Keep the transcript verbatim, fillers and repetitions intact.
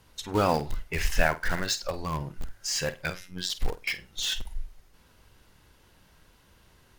Well, if thou comest alone, set of misfortunes.